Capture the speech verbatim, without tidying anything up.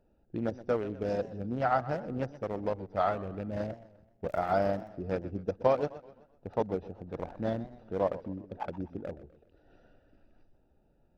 لنستوعب جميعها. أن يسر الله تعالى لنا وأعان في هذه الدقائق. تفضل شيخ عبد الرحمن قراءة الحديث الأول.